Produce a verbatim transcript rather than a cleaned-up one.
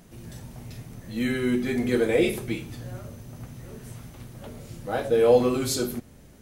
You didn't give an eighth beat. Right? The old elusive